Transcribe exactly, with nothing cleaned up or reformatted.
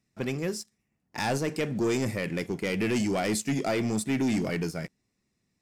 happening is, as I kept going ahead, like, okay, I did a U I. I, used to, I mostly do U I design.